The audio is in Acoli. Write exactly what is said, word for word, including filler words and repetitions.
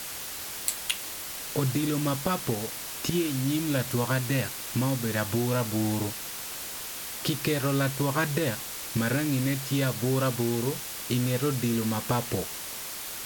Odilo mapapo tye i nyim latwok adek ma obedo aburu aburu. Kiketo latwok adek ma rangine tye aburu aburu i nget odilo mapapo.